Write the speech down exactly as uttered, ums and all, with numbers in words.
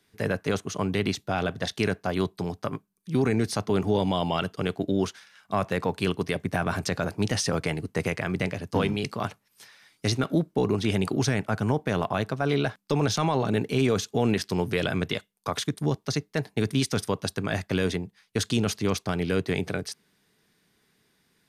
teitä, että joskus on dedis päällä, pitäisi kirjoittaa juttu, mutta juuri nyt satuin huomaamaan, että on joku uusi A T K-kilkuti ja pitää vähän tsekata, että mitä se oikein niin kuin tekeekään, miten se toimiikaan. Ja sitten mä uppoudun siihen niin kuin usein aika nopealla aikavälillä. Tuommoinen samanlainen ei olisi onnistunut vielä, en mä tiedä, kaksikymmentä vuotta sitten. Niin kuin viisitoista vuotta sitten mä ehkä löysin, jos kiinnosti jostain, niin löytyy internetistä